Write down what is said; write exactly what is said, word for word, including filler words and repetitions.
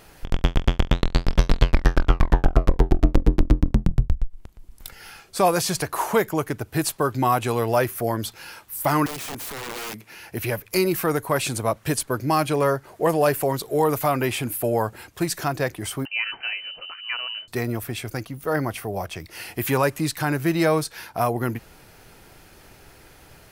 So that's just a quick look at the Pittsburgh Modular Lifeforms Foundation four rig. If you have any further questions about Pittsburgh Modular or the Lifeforms or the Foundation four, please contact your sweet Daniel Fisher. Thank you very much for watching. If you like these kind of videos, uh, we're going to be